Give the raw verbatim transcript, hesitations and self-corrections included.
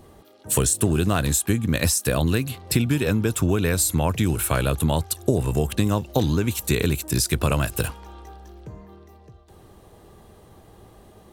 For store næringsbygg med S D-anlegg tilbyr N B to L E Smart jordfeilautomat overvåkning av alle viktige elektriske parametre.